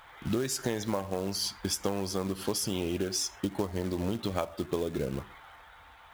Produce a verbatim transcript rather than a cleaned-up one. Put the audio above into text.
Dois cães marrons estão usando focinheiras e correndo muito rápido pela grama.